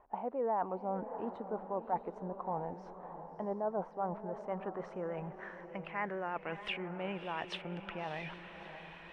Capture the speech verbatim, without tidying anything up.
A heavy lamp was on each of the four brackets in the corners, and another swung from the center of the ceiling and candelabra threw many lights from the piano.